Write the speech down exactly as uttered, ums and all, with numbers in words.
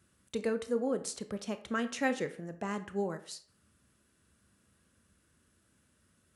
to go to the woods to protect my treasure from the bad dwarfs.